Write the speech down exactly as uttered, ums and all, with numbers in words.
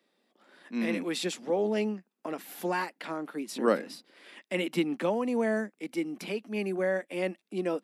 Mm. And it was just rolling on a flat concrete surface. Right. And it didn't go anywhere. It didn't take me anywhere. And, you know,